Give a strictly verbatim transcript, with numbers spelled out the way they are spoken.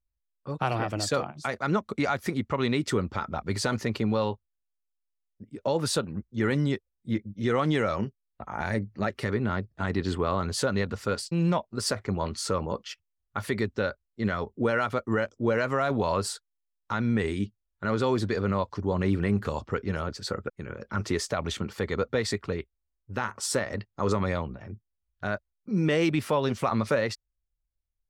Okay. I don't have enough so time. I, I'm not, I think you probably need to unpack that, because I'm thinking, well, all of a sudden you're in your, you're on your own. I, like Kevin, I, I did as well. And I certainly had the first, not the second one so much. I figured that, you know, wherever, wherever I was, I'm me. And I was always a bit of an awkward one, even in corporate, you know, it's a sort of, you know, anti-establishment figure. But basically, that said, I was on my own then. Uh, maybe falling flat on my face.